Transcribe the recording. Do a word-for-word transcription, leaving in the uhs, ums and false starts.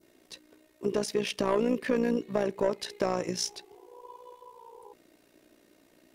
und dass wir staunen können, weil Gott da ist.